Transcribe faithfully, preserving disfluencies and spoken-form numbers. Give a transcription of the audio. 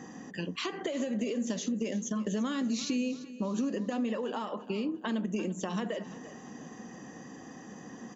حتى إذا بدي أنسى، شو بدي أنسى؟ إذا ما عندي شيء موجود قدامي لأقول آه أوكي أنا بدي أنسى، هذا